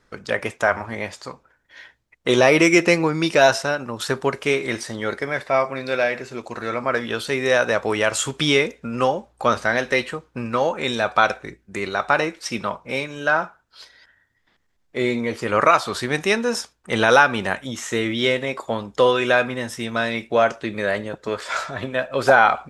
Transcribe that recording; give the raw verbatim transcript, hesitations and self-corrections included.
ya que estamos en esto. El aire que tengo en mi casa, no sé por qué el señor que me estaba poniendo el aire se le ocurrió la maravillosa idea de apoyar su pie, no cuando está en el techo, no en la parte de la pared, sino en la, en el cielo raso, ¿sí me entiendes? En la lámina. Y se viene con todo y lámina encima de mi cuarto y me daña toda esa vaina. O sea,